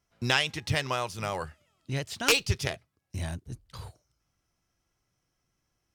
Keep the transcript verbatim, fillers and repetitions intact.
Nine to ten miles an hour. Yeah, it's not. Eight to ten. Yeah.